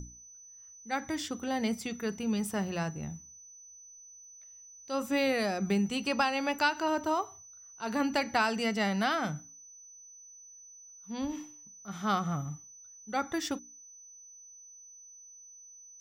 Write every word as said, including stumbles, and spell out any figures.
Doctor Shukla ने स्वीकृति में सर हिला दिया। तो फिर बिनती के बारे में क्या कहा था? अगहन तक टाल दिया जाए ना? हम्म हाँ हाँ। डॉक्टर शुक्ला